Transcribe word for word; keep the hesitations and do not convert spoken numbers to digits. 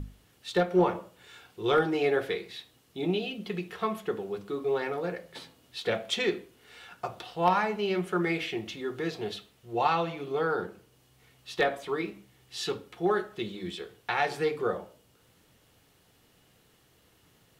Step one, learn the interface. You need to be comfortable with Google Analytics. Step two, apply the information to your business while you learn. Step three, support the user as they grow.